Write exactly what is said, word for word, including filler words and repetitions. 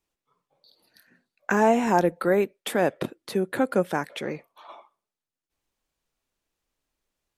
I had a great trip to a cocoa factory.